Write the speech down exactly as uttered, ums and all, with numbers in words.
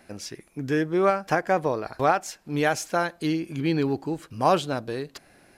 Gdy była taka wola władz miasta i gminy Łuków, można by